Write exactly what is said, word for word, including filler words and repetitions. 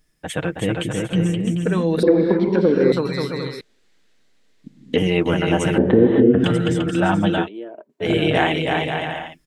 las R T X. Pero sé muy poquito sobre, sobre, sobre eso. Eh, bueno, las R T X son la mayoría de A M D.